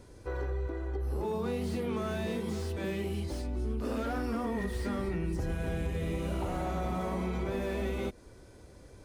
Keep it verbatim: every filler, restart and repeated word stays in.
Always in my space, but I know someday